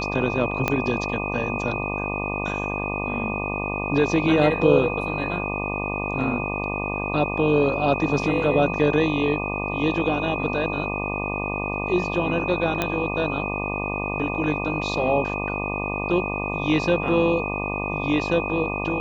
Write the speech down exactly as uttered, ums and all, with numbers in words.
उस तरह से आपको फिर जज करता है इंसान। जैसे कि आप पसंद है ना, आप आतिफ असलम का बात कर रहे हैं, ये ये जो गाना आप बताए ना, इस जॉनर का गाना जो होता है ना बिल्कुल एकदम सॉफ्ट, तो ये सब ये सब जो